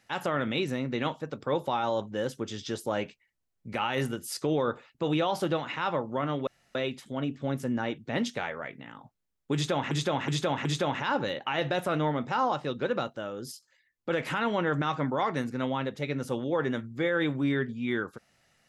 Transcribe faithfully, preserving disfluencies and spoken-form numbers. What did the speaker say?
stats aren't amazing. They don't fit the profile of this, which is just like guys that score. But we also don't have a runaway twenty points a night bench guy right now. We just don't, just don't, just don't, just don't have it. I have bets on Norman Powell. I feel good about those, but I kind of wonder if Malcolm Brogdon is going to wind up taking this award in a very weird year for